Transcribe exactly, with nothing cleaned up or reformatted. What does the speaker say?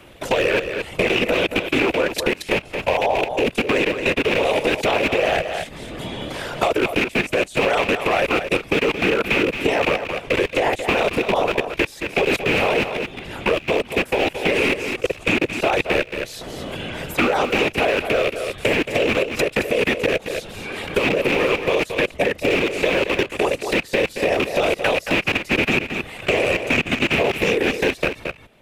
play it, and even a computer where it's basic, all integrated into the well-designed dash. Other features that surround the driver include a rear-view camera with a dash-mounted monitor to see what is behind, remote control keys, and heated side mirrors. Throughout the entire coach, entertainment is at your fingertips. The living room boasts an entertainment center with a twenty-six inch Samsung L C D T V and a D V D home theater system.